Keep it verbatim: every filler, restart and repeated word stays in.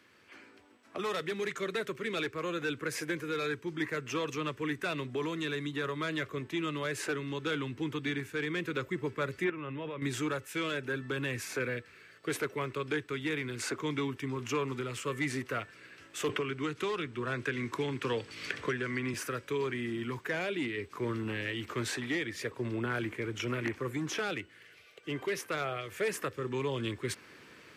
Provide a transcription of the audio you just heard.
Allora, abbiamo ricordato prima le parole del Presidente della Repubblica Giorgio Napolitano. Bologna e l'Emilia Romagna continuano a essere un modello, un punto di riferimento e da qui può partire una nuova misurazione del benessere. Questo è quanto ha detto ieri nel secondo e ultimo giorno della sua visita sotto le due torri, durante l'incontro con gli amministratori locali e con i consiglieri sia comunali che regionali e provinciali. In questa festa per Bologna, in questo